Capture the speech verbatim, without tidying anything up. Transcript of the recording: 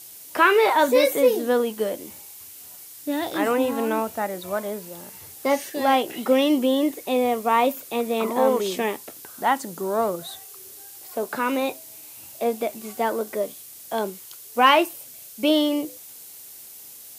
Comment of Sissy. This is really good. That is I don't hard. even know what that is. What is that? That's shrimp. Like green beans and then rice and then um, shrimp. That's gross. So comment if that does that look good? Um, rice, beans,